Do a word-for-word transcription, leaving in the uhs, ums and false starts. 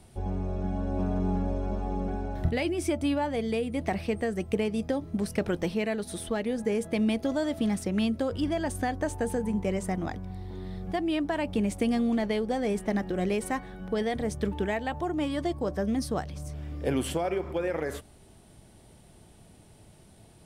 La iniciativa de ley de tarjetas de crédito busca proteger a los usuarios de este método de financiamiento y de las altas tasas de interés anual. También para quienes tengan una deuda de esta naturaleza puedan reestructurarla por medio de cuotas mensuales. El usuario puede reestructurar